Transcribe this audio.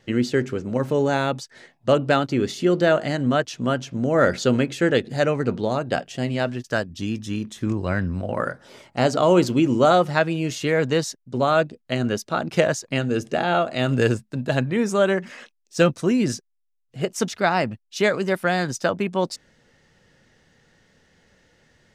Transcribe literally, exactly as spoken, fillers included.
research with Morpholabs, bug bounty with ShieldOut, and much, much more. So make sure to head over to blog dot shiny objects dot g g to learn more. As always, we love having you share this blog and this podcast and this DAO and this newsletter. So please hit subscribe, share it with your friends, tell people to